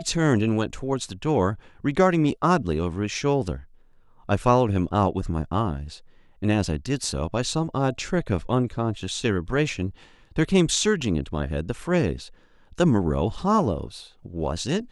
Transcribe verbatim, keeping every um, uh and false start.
He turned and went towards the door, regarding me oddly over his shoulder. I followed him out with my eyes, and as I did so, by some odd trick of unconscious cerebration, there came surging into my head the phrase, "The Moreau Hollows." Was it?